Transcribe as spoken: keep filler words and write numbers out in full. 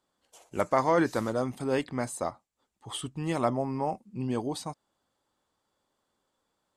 La parole est à Madame Frédérique Massat, pour soutenir l'amendement numéro cinq.